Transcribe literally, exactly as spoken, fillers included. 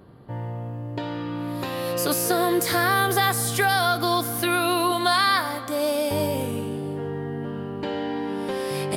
So sometimes I struggle through my day,